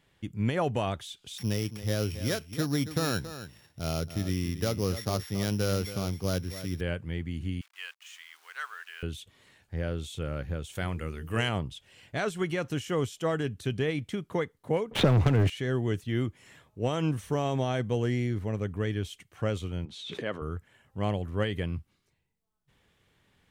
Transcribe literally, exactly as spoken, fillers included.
mailbox snake has yet to return uh, to the Douglas Hacienda, so I'm glad to see that. Maybe he, it, she, whatever it is, has uh, has found other grounds. As we get the show started today, two quick quotes I want to share with you. One from, I believe, one of the greatest presidents ever, Ronald Reagan.